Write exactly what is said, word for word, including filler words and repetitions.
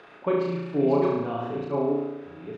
twenty-four to nine. Yes.